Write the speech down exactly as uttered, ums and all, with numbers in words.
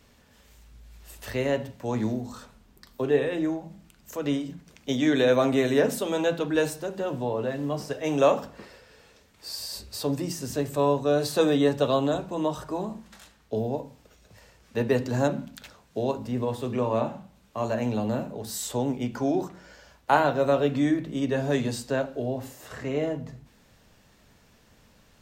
Fred på jord. Og det er jo fordi i juleevangeliet, som jeg nettopp leste, der var det en masse engler som viste seg for sauegjeterne på marka og ved Betlehem. Og de var så glade, alle englene, og sang i kor: Ære være Gud i det høyeste og fred